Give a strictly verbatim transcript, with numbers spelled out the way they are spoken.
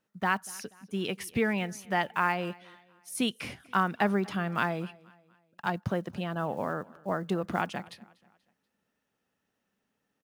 that's the experience that I seek um, every time I I play the piano or or do a project.